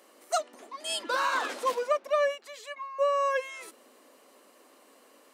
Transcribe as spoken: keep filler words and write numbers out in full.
São por mim! Ah, somos atraentes demais!